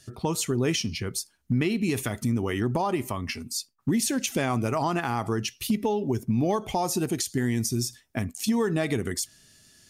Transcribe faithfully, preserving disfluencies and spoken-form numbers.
Close relationships may be affecting the way your body functions. Research found that on average, people with more positive experiences and fewer negative experiences